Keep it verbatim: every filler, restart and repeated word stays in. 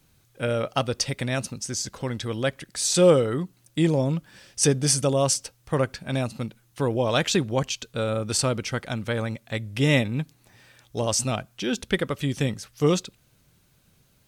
uh, other tech announcements. This is according to Electrek. So Elon said this is the last product announcement for a while. I actually watched uh, the Cybertruck unveiling again last night, just to pick up a few things. First,